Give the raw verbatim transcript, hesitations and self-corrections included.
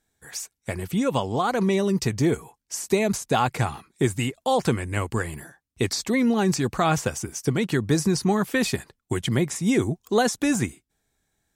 And if you have a lot of mailing to do, Stamps dot com is the ultimate no-brainer. It streamlines your processes to make your business more efficient, which makes you less busy.